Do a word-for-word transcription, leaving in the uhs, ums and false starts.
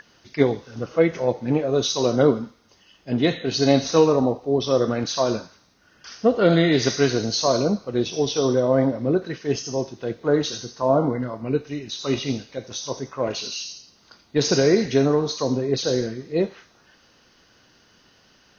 killed, and the fate of many others still unknown, and yet President Cyril Ramaphosa remains silent. Not only is the President silent, but is also allowing a military festival to take place at a time when our military is facing a catastrophic crisis. Yesterday, generals from the S A A F